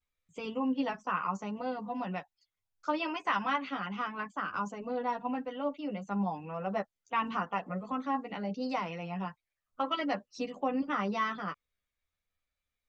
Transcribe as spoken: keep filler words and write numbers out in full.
เซรุ่มที่รักษาอัลไซเมอร์เพราะเหมือนแบบเขายังไม่สามารถหาทางรักษาอัลไซเมอร์ได้เพราะมันเป็นโรคที่อยู่ในสมองเนาะแล้วแบบการผ่าตัดมันก็ค่อนข้างเป็นอะไรที่ใหญ่อะไรเงี้ยค่ะเขาก็เลยแบบคิดค้นหายาหา